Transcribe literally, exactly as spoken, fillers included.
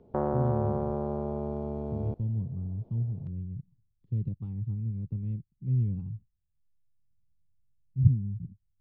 เขามีโปรโมทมาเข้าหูอะไรเงี้ยเคยจะไปครั้งหนึ่งแล้วแต่ไม่ไม่มีเวลาอืม